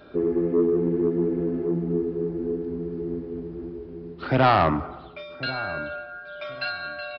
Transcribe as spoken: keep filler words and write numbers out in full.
Chrám. Chrám.